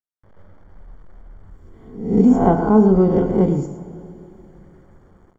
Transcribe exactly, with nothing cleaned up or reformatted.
Триста отказывают трактористы.